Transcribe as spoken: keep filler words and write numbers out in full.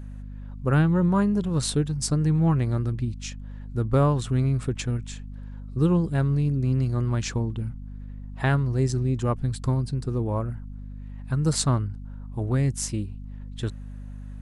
But I am reminded of a certain Sunday morning on the beach, the bells ringing for church, little Emily leaning on my shoulder, Ham lazily dropping stones into the water, and the sun, away at sea, just